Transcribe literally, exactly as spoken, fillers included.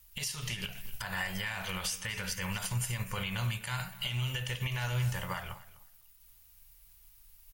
Es útil para hallar los ceros de una función polinómica en un determinado intervalo.